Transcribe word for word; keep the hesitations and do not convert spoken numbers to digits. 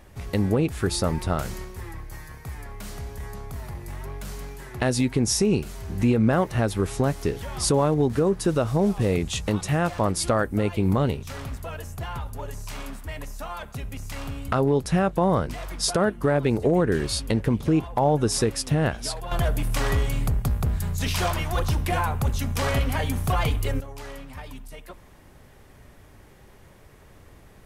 and wait for some time. As you can see, the amount has reflected, so I will go to the home page and tap on Start Making Money. I will tap on Start Grabbing Orders and complete all the six tasks. So show me what you got, what you bring, how you fight in the ring, how you take a